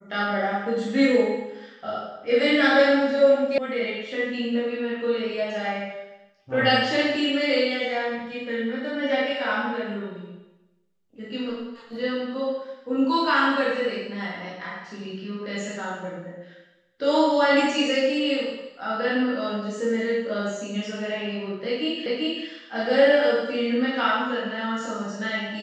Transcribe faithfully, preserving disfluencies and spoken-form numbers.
छोटा-बड़ा कुछ भी हो अ, इवन अगर मुझे उनके वो डायरेक्शन टीम में भी मेरे को ले लिया जाए, हाँ, हाँ। प्रोडक्शन टीम में ले लिया जाए उनकी फ़िल्म में, तो मैं जाके काम कर लूँगी। क्योंकि मुझे उनको उनको काम करते देखना है एक्चुअली कि वो कैसे काम करते हैं। तो वो वाली चीज़ है कि अगर म अ, जैसे मेरे अ, सीनियर्स वगैरह यही बोलते हैं कि कि अगर अ, फ़ील्ड में काम करना है और समझना है कि